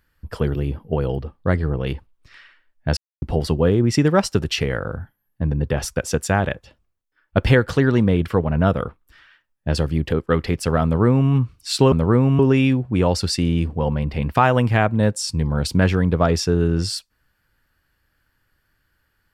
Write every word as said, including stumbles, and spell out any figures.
clearly oiled regularly. As he pulls away, we see the rest of the chair, and then the desk that sits at it. A pair clearly made for one another. As our view to- rotates around the room, slow in the room, we also see well-maintained filing cabinets, numerous measuring devices,